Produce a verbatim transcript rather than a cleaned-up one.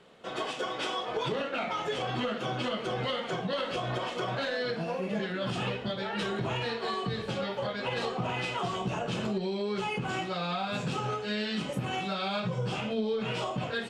Work that. Work, work, work, work. Hey, here I'm up on it, here it is. Hey, hey, up on it, hey. Oh, lad, hey, lad, oh.